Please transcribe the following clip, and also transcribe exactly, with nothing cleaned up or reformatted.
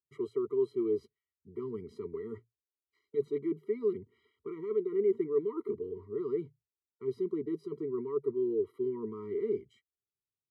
social circles who is going somewhere. It's a good feeling, but I haven't done anything remarkable, really. I simply did something remarkable for my age.